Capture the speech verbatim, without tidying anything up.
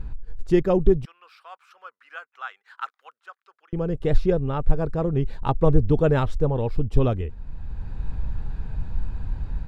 Check আউটের জন্য সব সময় বিরাট লাইন আর পর্যাপ্ত পরিমাণে ক্যাশিয়ার না থাকার কারণেই আপনাদের দোকানে আসতে আমার অসহ্য লাগে।